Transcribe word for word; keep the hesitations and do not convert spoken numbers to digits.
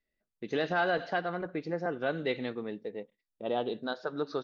पिछले साल अच्छा था, मतलब पिछले साल रन देखने को मिलते थे यार। यार इतना सब लोग